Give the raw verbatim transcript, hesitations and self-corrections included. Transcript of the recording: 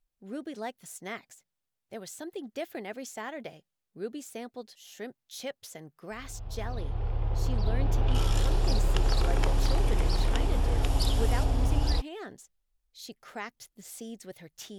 Ruby liked the snacks. There was something different every Saturday. Ruby sampled shrimp chips and grass jelly. She learned to eat pumpkin seeds like the children in China do, without using her hands. She cracked the seeds with her teeth